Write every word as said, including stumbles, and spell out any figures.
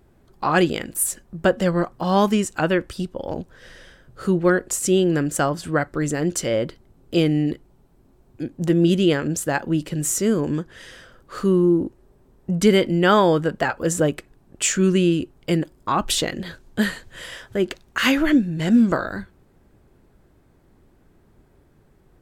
audience, but there were all these other people who weren't seeing themselves represented in the mediums that we consume, who didn't know that that was like truly an option. Like, I remember